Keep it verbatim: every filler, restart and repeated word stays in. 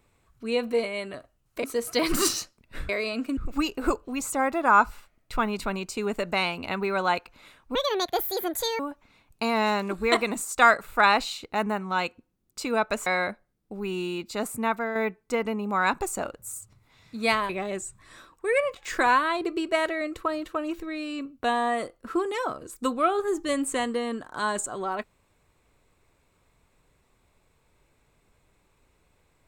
We have been consistent. Very inconsistent. We, we started off twenty twenty-two with a bang, and we were like, we're going to make this season two, and we're going to start fresh. And then, like, two episodes, we just never did any more episodes. Yeah, guys. We're going to try to be better in twenty twenty-three, but who knows? The world has been sending us a lot of...